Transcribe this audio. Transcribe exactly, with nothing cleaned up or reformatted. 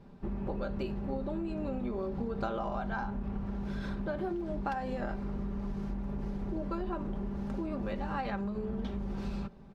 ปกติกูต้องมีมึงอยู่กับกูตลอดอะแล้วถ้ามึงไปอะกูก็ทำกูอยู่ไม่ได้อะมึง